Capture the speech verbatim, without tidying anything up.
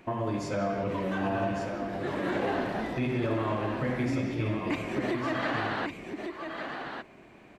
Normally sound what you normally sound. Leave me alone and bring me some candy.